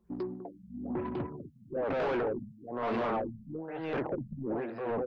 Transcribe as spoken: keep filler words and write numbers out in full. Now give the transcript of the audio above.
Поле, оно на нельзя.